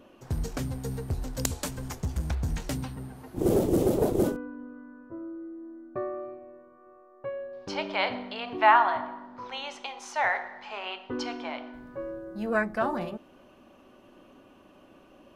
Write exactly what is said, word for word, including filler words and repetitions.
Ticket invalid. Please insert paid ticket. You are going